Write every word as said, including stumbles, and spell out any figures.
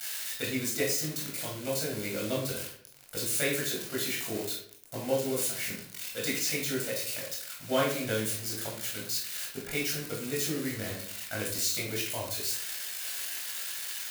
that he was destined to become not only a Londoner, but a favourite at the British court, a model of fashion, a dictator of etiquette, widely known for his accomplishments, the patron of literary men and of distinguished artists.